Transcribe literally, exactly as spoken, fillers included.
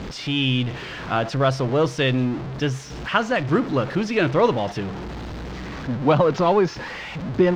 guaranteed uh, to Russell Wilson. Does how's that group look? Who's he going to throw the ball to? Well, it's always been